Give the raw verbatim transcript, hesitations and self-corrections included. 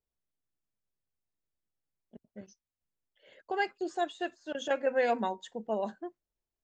Como é que tu sabes se a pessoa joga bem ou mal? Desculpa lá.